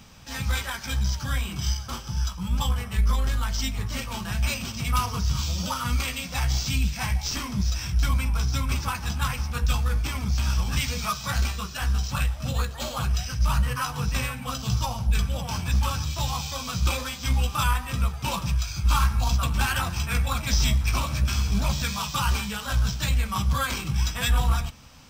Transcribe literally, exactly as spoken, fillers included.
Great, I couldn't scream. Moaning and groaning like she could take on the A-team. I was one many that she had choose. Do me, pursue me twice as nice, but don't refuse. Leaving her breathless as the sweat poured on. The spot that I was in was so soft and warm. This was far from a story you will find in the book. Hot off the platter, and what could she cook? Roasting my body, I left the stain in my brain. And all I